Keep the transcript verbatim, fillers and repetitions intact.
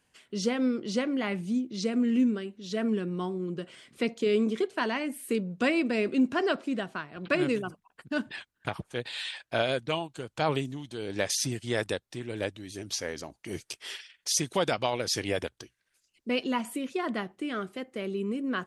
J'aime, j'aime la vie, j'aime l'humain, j'aime le monde. Fait que Ingrid Falaise, c'est bien, bien, une panoplie d'affaires, bien des affaires. Parfait. Euh, donc, parlez-nous de la série adaptée, là, la deuxième saison. C'est quoi d'abord la série adaptée? Bien, la série adaptée, en fait, elle est née de ma